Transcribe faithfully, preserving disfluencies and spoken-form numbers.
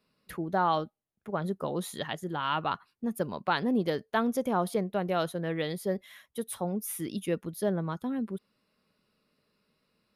涂到不管是狗屎还是喇叭，那怎么办？那你的当这条线断掉的时候，你的人生就从此一蹶不振了吗？当然不是。